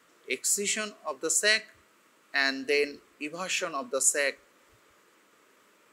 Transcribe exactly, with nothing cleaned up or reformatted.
excision of the sac and then eversion of the sac